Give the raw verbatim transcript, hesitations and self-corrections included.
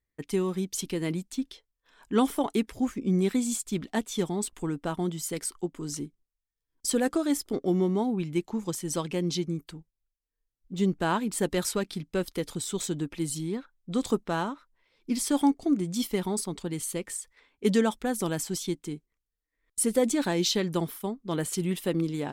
la théorie psychanalytique, l'enfant éprouve une irrésistible attirance pour le parent du sexe opposé. Cela correspond au moment où il découvre ses organes génitaux. D'une part, il s'aperçoit qu'ils peuvent être source de plaisir, d'autre part, il se rend compte des différences entre les sexes et de leur place dans la société, c'est-à-dire à échelle d'enfant dans la cellule familiale.